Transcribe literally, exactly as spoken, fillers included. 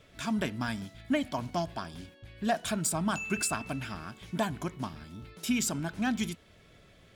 ทำได้ไหมในตอนต่อไปและท่านสามารถปรึกษาปัญหาด้านกฎหมายที่สำนักงานยุติ